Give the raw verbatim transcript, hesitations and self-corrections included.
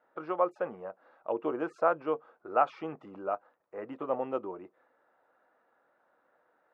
Sergio Valsania, autori del saggio La scintilla, edito da Mondadori.